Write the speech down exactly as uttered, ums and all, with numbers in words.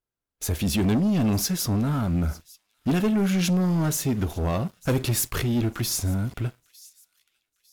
Sa physionomie annonçait son âme. Il avait le jugement assez droit, avec l'esprit le plus simple.